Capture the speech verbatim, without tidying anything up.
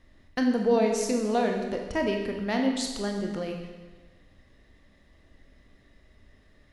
And the boys soon learned that Teddy could manage splendidly.